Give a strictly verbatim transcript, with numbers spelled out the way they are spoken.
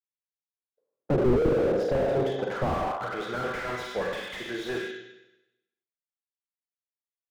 A gorilla stepped into the trunk and was now transported to the zoo.